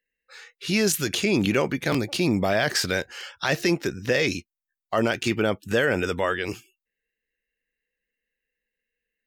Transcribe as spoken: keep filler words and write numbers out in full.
He is the king. You don't become the king by accident. I think that they are not keeping up their end of the bargain.